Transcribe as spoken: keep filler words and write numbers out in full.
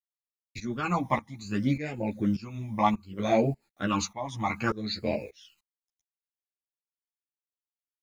Jugà nou partits de lliga amb el conjunt blanc i blau, en els quals marcà dos gols.